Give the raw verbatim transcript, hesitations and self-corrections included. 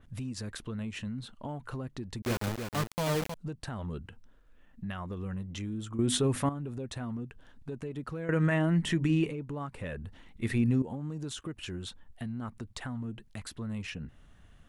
These explanations, all collected together, are called the Talmud. Now the learned Jews grew so fond of their Talmud that they declared a man to be a blockhead if he knew only the Scriptures and not the Talmud explanation.